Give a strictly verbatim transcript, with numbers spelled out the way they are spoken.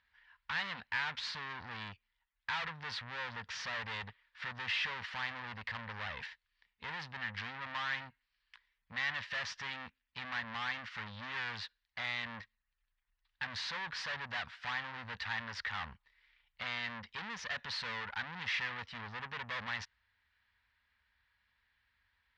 I am absolutely out of this world excited for this show finally to come to life. It has been a dream of mine, manifesting in my mind for years, and I'm so excited that finally the time has come. And in this episode, I'm going to share with you a little bit about myself.